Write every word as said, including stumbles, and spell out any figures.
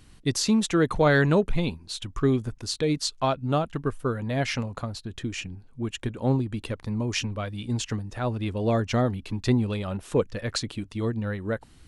It seems to require no pains to prove that the states ought not to prefer a national constitution which could only be kept in motion by the instrumentality of a large army continually on foot to execute the ordinary rec-